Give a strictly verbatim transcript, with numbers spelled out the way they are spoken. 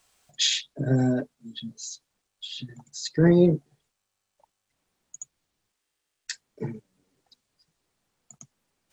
Uh, just share the screen.